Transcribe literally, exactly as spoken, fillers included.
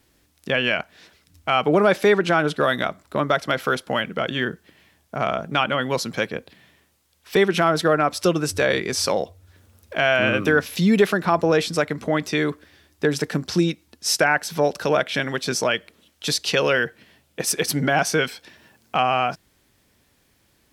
Yeah, yeah. Uh, but one of my favorite genres growing up, going back to my first point about you uh, not knowing Wilson Pickett, favorite genres growing up, still to this day, is soul. Uh, mm. There are a few different compilations I can point to. There's the complete Stax Vault collection, which is like just killer. It's it's massive. Uh,